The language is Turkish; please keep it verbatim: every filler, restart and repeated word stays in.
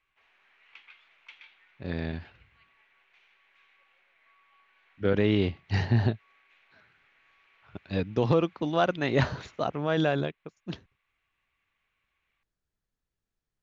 Ee, Böreği. E, doğru kulvar ne ya? Sarmayla alakası.